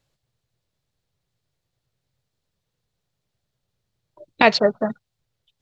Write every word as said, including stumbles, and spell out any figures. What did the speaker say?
আচ্ছা আচ্ছা।